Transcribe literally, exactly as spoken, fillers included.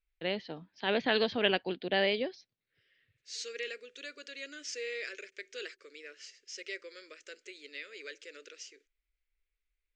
Eso. ¿Sabes algo sobre la cultura de ellos? Sobre la cultura ecuatoriana sé al respecto de las comidas. Sé que comen bastante guineo, igual que en otras ciudades.